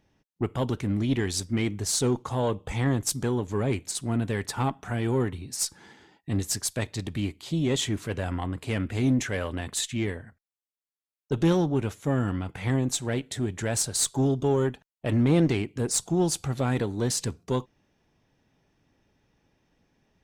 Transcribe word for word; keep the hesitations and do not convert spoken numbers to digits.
Republican leaders have made the so-called Parents' Bill of Rights one of their top priorities, and it's expected to be a key issue for them on the campaign trail next year. The bill would affirm a parent's right to address a school board and mandate that schools provide a list of books